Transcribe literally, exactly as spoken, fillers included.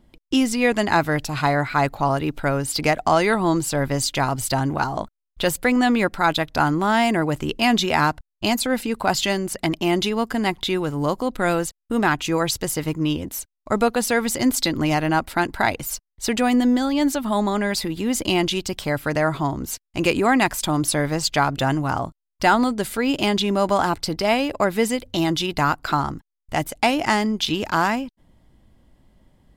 Easier than ever to hire high-quality pros to get all your home service jobs done well. Just bring them your project online or with the Angie app, answer a few questions, and Angie will connect you with local pros who match your specific needs. Or book a service instantly at an upfront price. So join the millions of homeowners who use Angie to care for their homes and get your next home service job done well. Download the free Angie mobile app today or visit Angie dot com. That's A N G I